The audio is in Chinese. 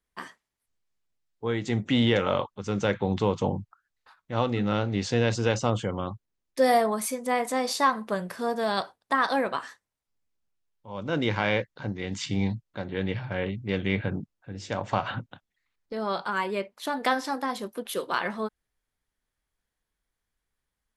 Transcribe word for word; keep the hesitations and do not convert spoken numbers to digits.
啊。我已经毕业了，我正在工作中。然后你呢？你现在是在上学吗？对，我现在在上本科的大二吧。哦，那你还很年轻，感觉你还年龄很很小吧？就啊，也算刚上大学不久吧，然后